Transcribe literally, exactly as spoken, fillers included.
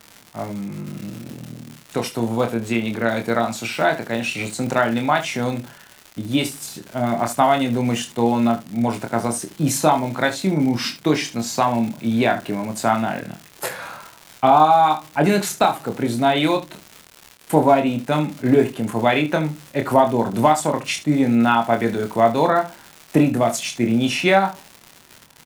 то, что в этот день играет Иран-США, это, конечно же, центральный матч, и он есть основания думать, что он может оказаться и самым красивым, и уж точно самым ярким эмоционально. А один икс ставка признает фаворитом, легким фаворитом Эквадор. два сорок четыре на победу Эквадора, три двадцать четыре ничья.